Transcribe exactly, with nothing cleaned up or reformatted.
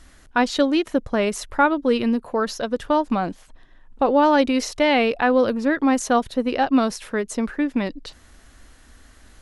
I shall leave the place probably in the course of a twelvemonth, but while I do stay, I will exert myself to the utmost for its improvement.